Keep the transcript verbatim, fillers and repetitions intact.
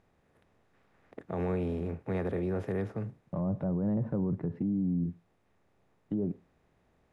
O muy, muy atrevido a hacer eso. No, está buena esa porque así, sí,